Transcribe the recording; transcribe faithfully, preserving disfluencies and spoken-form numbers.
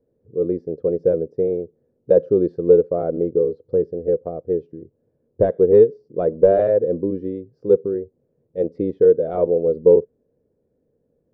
released in twenty seventeen, that truly solidified Migos' place in hip-hop history. Packed with hits like Bad and Bougie, Slippery, and T-Shirt, the album was both